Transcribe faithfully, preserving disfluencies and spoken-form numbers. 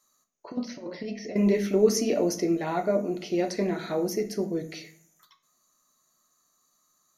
Kurz vor Kriegsende floh sie aus dem Lager und kehrte nach Hause zurück.